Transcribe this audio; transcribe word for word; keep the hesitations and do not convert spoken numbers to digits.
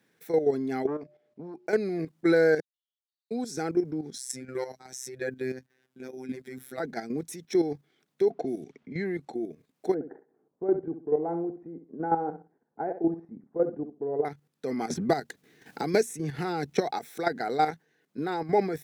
fewɔnyawo wu enu kple ŋuzãɖuɖu si lɔ asiɖeɖe le Olivi flaga ŋuti tso Togo, Euriko, Koik ƒe dukplɔla ŋuti na I O C ƒe dukplɔla Thomas Bach, ame si hã tsɔ aflaga la na mɔmefia